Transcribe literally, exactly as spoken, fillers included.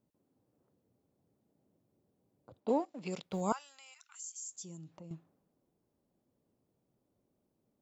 Кто виртуальные ассистенты?